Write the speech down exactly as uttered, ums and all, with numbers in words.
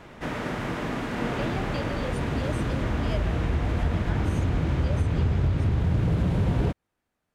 Ella tiene los pies en tierra, además es ella misma.